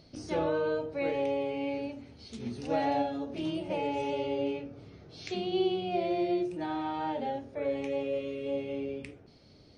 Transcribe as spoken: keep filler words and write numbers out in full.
So brave, she's well behaved, she is not afraid.